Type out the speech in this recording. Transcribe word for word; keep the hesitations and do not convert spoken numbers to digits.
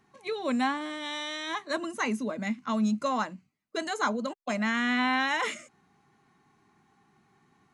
อยู่นะ แล้วมึงใส่สวยไหม เอางี้ก่อน เพื่อนเจ้าสาวกูต้องสวยนะ